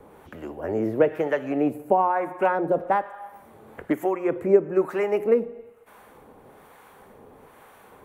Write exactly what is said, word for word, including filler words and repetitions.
blue. And it is reckoned that you need five grams of that before you appear blue clinically.